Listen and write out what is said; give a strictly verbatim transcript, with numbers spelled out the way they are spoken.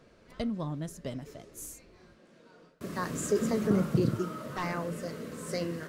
and wellness benefits. We've got six hundred fifty thousand seniors